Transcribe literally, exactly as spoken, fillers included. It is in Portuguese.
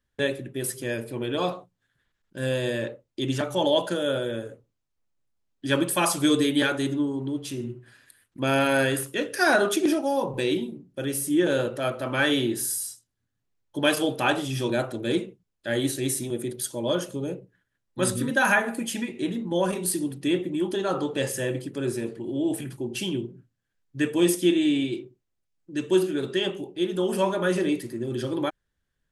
né, que ele pensa que é, que é o melhor, é, ele já coloca. Já é muito fácil ver o D N A dele no, no time. Mas, é, cara, o time jogou bem, parecia tá, tá mais com mais vontade de jogar também. Aí isso aí sim, um efeito psicológico, né? Mas o que me Uhum. dá raiva é que o time ele morre no segundo tempo e nenhum treinador percebe que, por exemplo, o Felipe Coutinho, depois que ele depois do primeiro tempo, ele não joga mais direito, entendeu? Ele joga no